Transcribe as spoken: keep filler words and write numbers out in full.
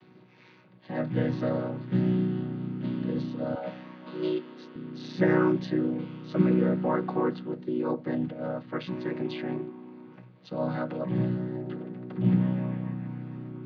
have this uh this uh neat sound to some of your bar chords with the opened uh, first and second string. So I'll have a